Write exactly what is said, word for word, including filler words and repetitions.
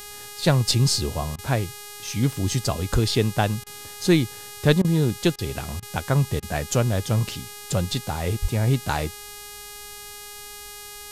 像秦始皇派徐福去找一颗仙丹，所以条件朋友就多人每天电台转来转去，转这台听那台。